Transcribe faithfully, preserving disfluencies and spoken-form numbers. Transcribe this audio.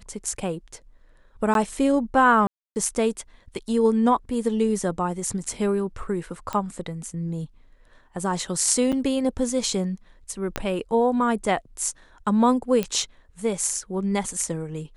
escaped. But I feel bound to state that you will not be the loser by this material proof of confidence in me, as I shall soon be in a position to repay all my debts, among which this will necessarily